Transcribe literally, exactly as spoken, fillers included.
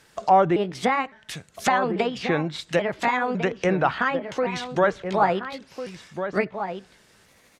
are the exact foundations that are found in the high priest's breastplate,